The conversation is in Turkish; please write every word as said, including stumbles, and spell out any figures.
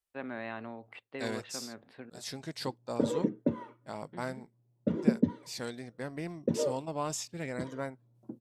Veremiyor yani o kütleye Evet. ulaşamıyor bir E, türlü. Çünkü çok daha zor. Ya Hı hı. ben bir de şöyle diyeyim, ben benim salonda bazı stilere genelde ben